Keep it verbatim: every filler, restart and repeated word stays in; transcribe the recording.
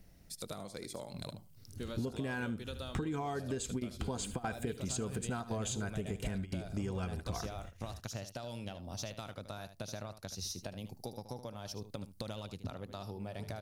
Tämä on se iso ongelma. Looking at him pretty hard this week, plus five fifty. So if it's not Larson, I think it can be the eleven car. Ratkaisee sitä ongelmaa. Se ei tarkoita, että se ratkaisisi sitä niin kuin koko kokonaisuutta, mutta todellakin tarvitaan huumeiden käyttöä.